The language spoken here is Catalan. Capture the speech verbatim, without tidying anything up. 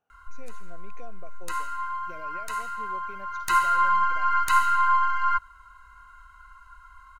És una mica embafosa i a la llarga provoca inexplicable migranya.